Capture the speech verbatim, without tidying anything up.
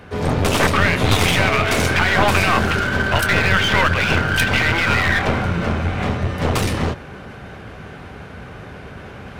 Chris, Sheva, how you holding up? I'll be there shortly. Just hang in there.